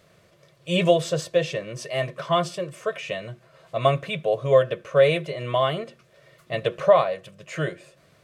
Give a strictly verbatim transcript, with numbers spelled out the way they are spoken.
evil suspicions, and constant friction among people who are depraved in mind and deprived of the truth.